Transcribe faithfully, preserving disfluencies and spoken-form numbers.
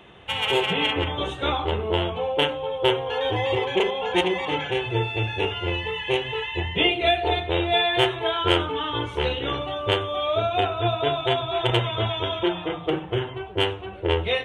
Y que te quiera más que yo.